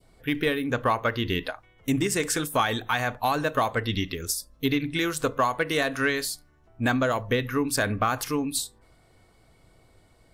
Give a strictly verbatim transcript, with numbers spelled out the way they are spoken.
Preparing the property data. In this Excel file, I have all the property details. It includes the property address, number of bedrooms and bathrooms,